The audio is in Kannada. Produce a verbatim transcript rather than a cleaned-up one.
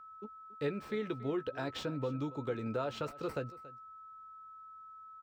Enfield bolt action ಬಂದೂಕುಗಳಿಂದ ಶಸ್ತ್ರಸಜ್ಜ